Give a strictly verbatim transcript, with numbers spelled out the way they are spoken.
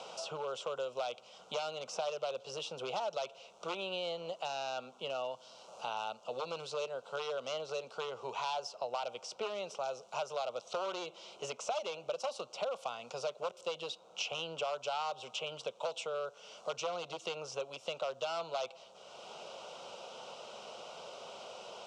who were sort of like young and excited by the positions we had, like bringing in, um, you know, um, a woman who's late in her career, a man who's late in her career, who has a lot of experience, has, has a lot of authority, is exciting, but it's also terrifying, because like, what if they just change our jobs or change the culture or generally do things that we think are dumb? Like,